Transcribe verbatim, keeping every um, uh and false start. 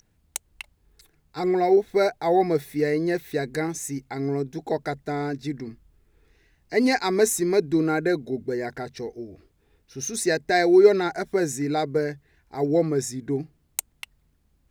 Aŋlɔawo ƒe awɔmefiae nye fiagã si aŋlɔ dukɔ katã dzi ɖum. Enye ame si medona ɖe go gbeyaakatsɔ o. Susu sia tae woyɔna eƒe zi la be awɔmezi ɖo.